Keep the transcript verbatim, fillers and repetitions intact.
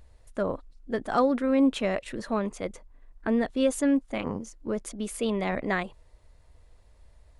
thought that the old ruined church was haunted, and that fearsome things were to be seen there at night.